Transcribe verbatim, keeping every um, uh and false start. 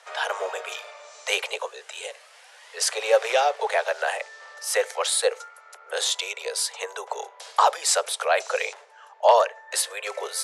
धर्मों में भी देखने को मिलती है। इसके लिए अभी आपको क्या करना है, सिर्फ और सिर्फ मिस्टीरियस हिंदू को अभी सब्सक्राइब करें और इस वीडियो को